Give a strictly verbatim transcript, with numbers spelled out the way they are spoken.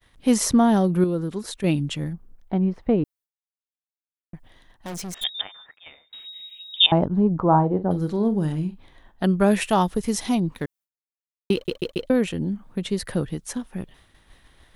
His smile grew a little stranger, and his face, as he quietly glided a little away and brushed off with his handkerchief the aversion which his coat had suffered.